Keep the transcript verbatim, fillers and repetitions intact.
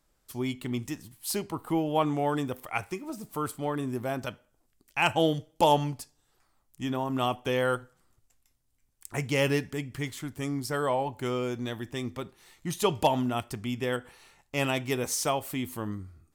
week. I mean, did, super cool one morning. The I think it was the first morning of the event. I'm at home, bummed. You know, I'm not there. I get it. Big picture things are all good and everything, but you're still bummed not to be there. And I get a selfie from